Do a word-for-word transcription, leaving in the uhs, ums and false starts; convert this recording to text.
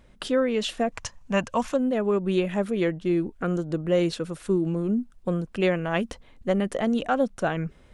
Curious fact that often there will be a heavier dew under the blaze of a full moon on a clear night than at any other time.